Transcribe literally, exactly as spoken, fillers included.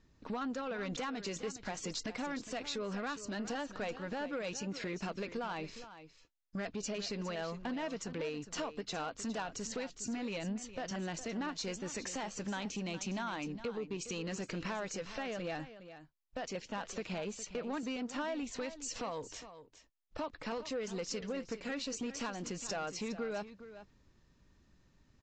one dollar in damages. This presaged the current sexual harassment earthquake reverberating through public life. Reputation will, inevitably, top the charts and add to Swift's millions, but unless it matches the success of nineteen eighty-nine, it will be seen as a comparative failure. But if that's the case, it won't be entirely Swift's fault. Pop culture is littered with precociously talented stars who grew up